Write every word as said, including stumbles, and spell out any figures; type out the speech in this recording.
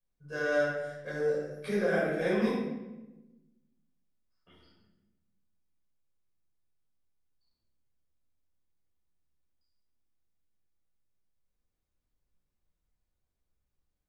ده آه، كده يعني فاهمني.